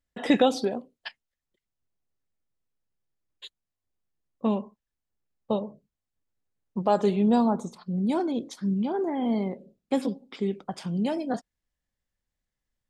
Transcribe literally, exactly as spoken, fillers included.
그 가수야? 어, 어. 맞아, 유명하지. 작년에, 작년에 계속 빌, 아, 작년인가?